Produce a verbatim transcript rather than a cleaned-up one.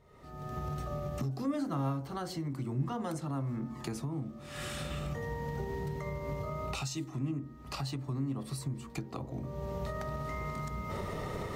그 꿈에서 나타나신 그 용감한 사람께서 다시 보는, 다시 보는 일 없었으면 좋겠다고